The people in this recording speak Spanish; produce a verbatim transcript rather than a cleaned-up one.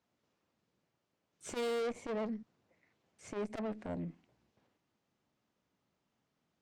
Sí, sí, ver- sí, está muy padre.